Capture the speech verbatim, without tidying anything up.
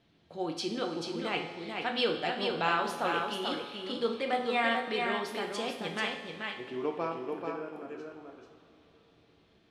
Hồi chiến lược của khối này, phát biểu tại buổi báo sau lễ ký, Thủ tướng Tây Ban Nha Pedro Sánchez nhấn mạnh